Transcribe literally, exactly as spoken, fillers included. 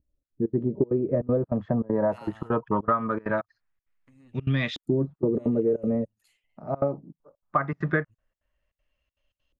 जैसे कि कोई एनुअल फंक्शन वगैरह, कल्चरल प्रोग्राम वगैरह, उनमें स्पोर्ट्स प्रोग्राम वगैरह में पार्टिसिपेट